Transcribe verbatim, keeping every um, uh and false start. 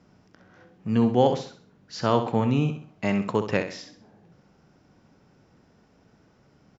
Nubox Saucony and Kotex